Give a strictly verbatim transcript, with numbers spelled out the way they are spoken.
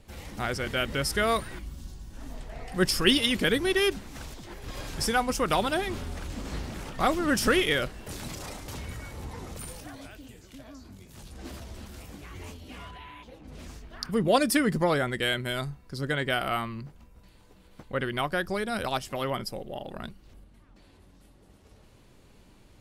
Nice, a dead Disco. Retreat? Are you kidding me, dude? You see how much we're dominating? Why would we retreat here? If we wanted to, we could probably end the game here. Because we're going to get, um... Wait, did we not get Cleaner? Oh, I should probably went into a wall, right?